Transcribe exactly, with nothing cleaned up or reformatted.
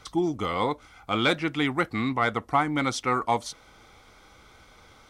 Schoolgirl, allegedly written by the Prime Minister of